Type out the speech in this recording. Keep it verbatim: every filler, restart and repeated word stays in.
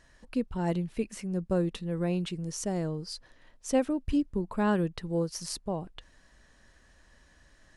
Occupied in fixing the boat and arranging the sails, several people crowded towards the spot.